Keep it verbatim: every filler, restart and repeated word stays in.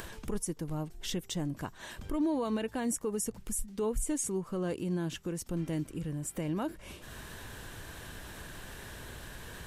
процитував Шевченка. Промову американського високопосадовця слухала і наш кореспондент Ірина Стельмах.